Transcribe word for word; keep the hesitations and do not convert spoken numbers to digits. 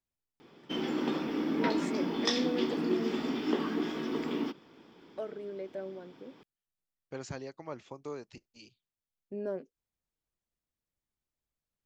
No sé, en el momento fue muy horrible, traumante. Pero salía como al fondo de ti. No,